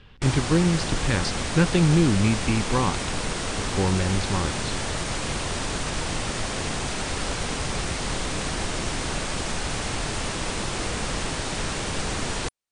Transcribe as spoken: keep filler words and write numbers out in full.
And to bring this to pass, nothing new need be brought before men's minds.